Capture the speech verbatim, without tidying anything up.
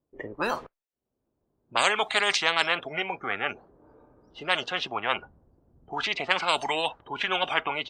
되고요. 마을 목회를 지향하는 독립문교회는 지난 이천십오 년 도시재생사업으로 도시농업 활동이